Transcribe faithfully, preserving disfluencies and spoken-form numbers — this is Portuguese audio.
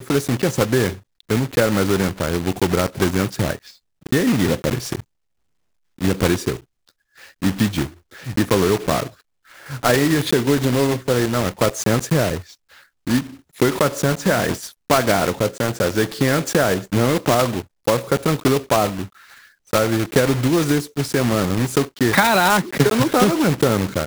falei assim, quer saber? Eu não quero mais orientar, eu vou cobrar trezentos reais. E aí ele ia aparecer. E apareceu. E pediu. E falou, eu pago. Aí ele chegou de novo, eu falei, não, é quatrocentos reais. E foi quatrocentos reais. Pagaram quatrocentos reais. É quinhentos reais. Não, eu pago. Pode ficar tranquilo, eu pago. Sabe? Eu quero duas vezes por semana, não sei o quê. Caraca! Eu não tava aguentando, cara.